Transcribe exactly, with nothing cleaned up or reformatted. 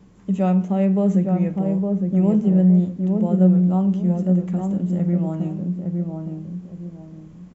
If your employable is agreeable, you won't even need to bother with long queues at the customs every morning.